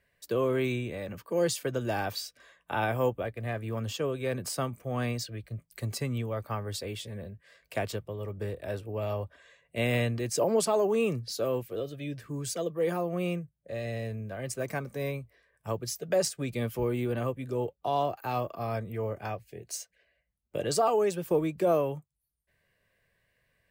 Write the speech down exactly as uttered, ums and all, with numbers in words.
story, and of course for the laughs. I hope I can have you on the show again at some point so we can continue our conversation and catch up a little bit as well. And it's almost Halloween, so for those of you who celebrate Halloween and are into that kind of thing, I hope it's the best weekend for you, and I hope you go all out on your outfits. But as always, before we go,